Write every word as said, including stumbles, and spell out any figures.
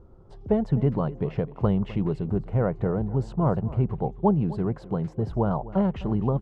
Fans who did like Bishop claimed she was a good character and was smart and capable. One user explains this well. I actually love